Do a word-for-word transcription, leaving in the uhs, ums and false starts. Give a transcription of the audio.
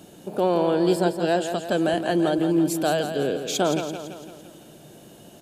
Donc, on les encourage fortement à demander au ministère de changer.